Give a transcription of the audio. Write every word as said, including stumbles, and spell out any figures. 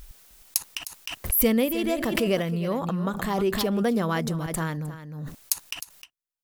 Ciana iria ireka kĩgeranio makarĩkia mũthenya wa Jumatano.